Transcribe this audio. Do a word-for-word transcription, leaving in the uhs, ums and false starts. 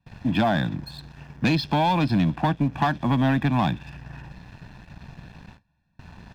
Giants. Baseball is an important part of American life.